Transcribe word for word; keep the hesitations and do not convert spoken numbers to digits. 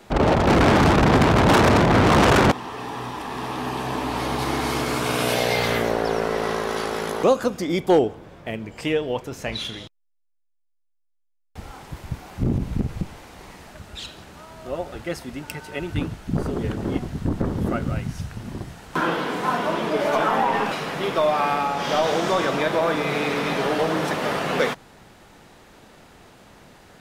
Welcome to Ipoh and the Clearwater Sanctuary. Well, I guess we didn't catch anything, so we have to eat fried rice. 呢度啊，有好多樣嘢都可以好好食嘅。